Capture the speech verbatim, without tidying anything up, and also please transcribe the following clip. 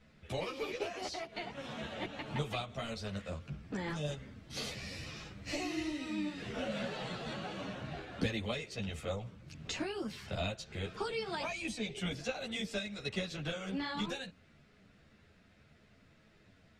Porn? Look at this. No vampires in it, though. Yeah. Betty White's in your film. Truth. That's good. Who do you like? Why are you saying Truth? Is that a new thing that the kids are doing? No. You didn't.